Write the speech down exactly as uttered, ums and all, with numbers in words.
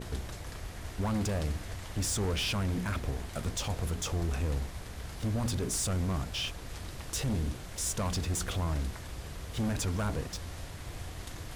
One day, he saw a shiny apple at the top of a tall hill. He wanted it so much. Timmy started his climb. He met a rabbit.